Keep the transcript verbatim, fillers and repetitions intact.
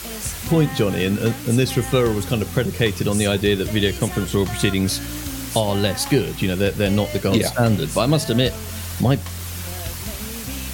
point, Johnny, and, and this referral was kind of predicated on the idea that video conference oral proceedings are less good. You know, they're, they're not the gold yeah. standard. But I must admit, my